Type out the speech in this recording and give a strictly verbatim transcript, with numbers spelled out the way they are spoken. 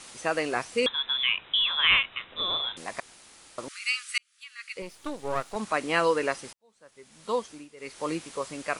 realizada en la sede en la estadounidense, y en la que estuvo acompañado de las esposas de dos líderes políticos encarcelados.